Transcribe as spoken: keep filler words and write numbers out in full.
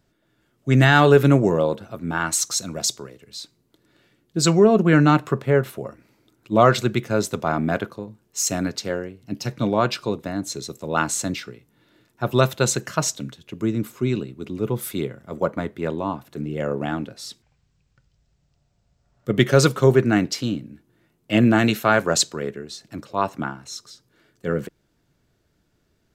We now live in a world of masks and respirators. It is a world we are not prepared for, largely because the biomedical, sanitary, and technological advances of the last century have left us accustomed to breathing freely with little fear of what might be aloft in the air around us. But because of COVID nineteen, N ninety-five respirators and cloth masks, they're available.